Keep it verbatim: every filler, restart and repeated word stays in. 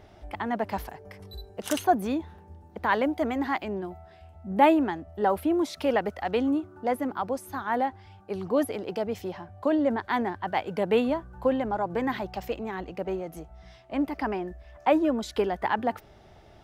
أنا بكافئك. القصة دي اتعلمت منها إنه دايماً لو في مشكلة بتقابلني لازم أبص على الجزء الإيجابي فيها. كل ما أنا أبقى إيجابية كل ما ربنا هيكافئني على الإيجابية دي. أنت كمان أي مشكلة تقابلك